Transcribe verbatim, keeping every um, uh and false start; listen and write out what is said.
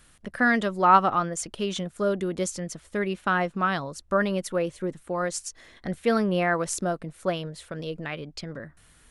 The current of lava on this occasion flowed to a distance of thirty-five miles, burning its way through the forests and filling the air with smoke and flames from the ignited timber.